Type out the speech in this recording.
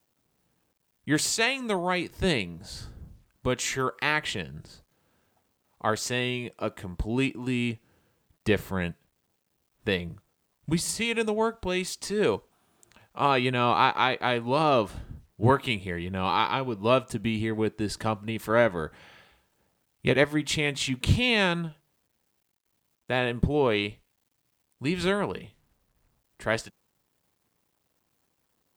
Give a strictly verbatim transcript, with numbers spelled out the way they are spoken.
You're saying the right things, but your actions are saying a completely different thing. We see it in the workplace too. Uh, you know, I, I, I love working here. You know, I, I would love to be here with this company forever. Yet every chance you can, that employee leaves early, tries to